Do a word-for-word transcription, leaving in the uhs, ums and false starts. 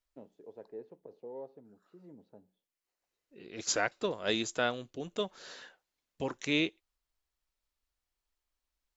No, sí, o sea que eso pasó hace muchísimos años. Exacto, ahí está un punto. Porque